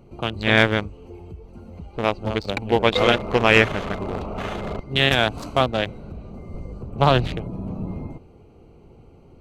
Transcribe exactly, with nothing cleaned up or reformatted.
O nie wiem. Teraz mogę spróbować lekko najechać na kogoś. Nie, spadaj. Wal się.